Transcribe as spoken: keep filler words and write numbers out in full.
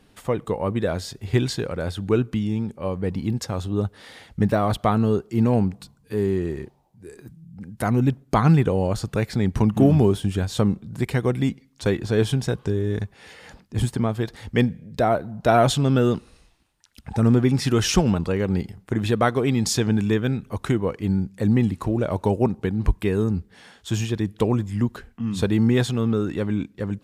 folk går op i deres helse og deres well-being og hvad de indtager osv. Men der er også bare noget enormt, øh, der er noget lidt barnligt over også at drikke sådan en på en god mm. måde, synes jeg, som det kan jeg godt lide. Så, så jeg synes, at øh, jeg synes, det er meget fedt. Men der, der er også noget med, der er noget med, hvilken situation man drikker den i. Fordi hvis jeg bare går ind i en seven eleven og køber en almindelig cola og går rundt med den på gaden, så synes jeg, det er et dårligt look. Mm. Så det er mere sådan noget med, jeg vil, jeg vil